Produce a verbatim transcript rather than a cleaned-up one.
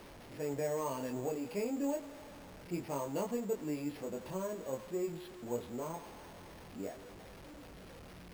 thing thereon. And when he came to it, he found nothing but leaves, for the time of figs was not yet.